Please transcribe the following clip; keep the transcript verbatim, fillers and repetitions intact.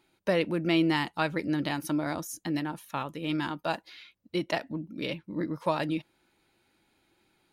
but it would mean that I've written them down somewhere else and then I've filed the email. But it, that would yeah, re- require new.